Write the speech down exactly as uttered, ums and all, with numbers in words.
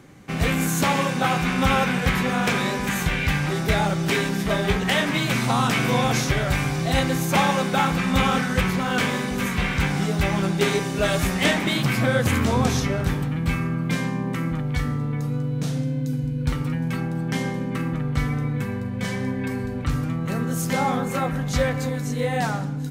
It's all about the modern requirements. We gotta be cold and be hot for sure. And it's all about the modern requirements. You wanna be blessed and be cursed for sure. And the stars are projectors, yeah.